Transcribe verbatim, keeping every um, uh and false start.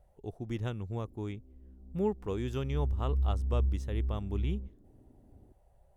অসুবিধা নোহোৱাকৈ মোৰ প্ৰয়োজনীয় ভাল আচবাব বিচাৰি পাম বুলি